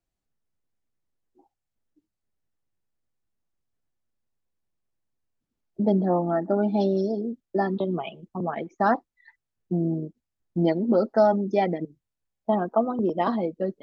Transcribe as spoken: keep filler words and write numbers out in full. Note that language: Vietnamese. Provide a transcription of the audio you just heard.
Bình thường là tôi hay lên trên mạng xong rồi search ừm, những bữa cơm gia đình, xong rồi có món gì đó thì tôi